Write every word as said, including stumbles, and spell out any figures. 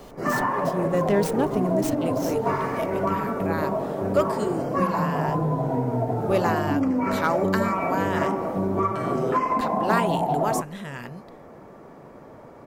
that there's nothing in this เล็กๆคนหนึ่งเนี่ยเป็นทหารราบก็คือเวลาเวลาเขาอ้างว่าขับไล่หรือว่าสังหาร